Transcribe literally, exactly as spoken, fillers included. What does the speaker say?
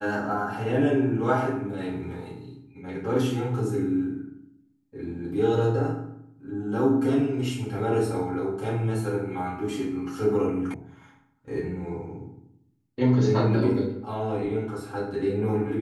احيانا الواحد ما ما ما يقدرش ينقذ ال- اللي بيغرق ده لو كان مش متمرس، او لو كان مثلا ما عندوش الخبرة ال- انه ينقذ لان حد او اللي كده. اه ينقذ حد، لانه اللي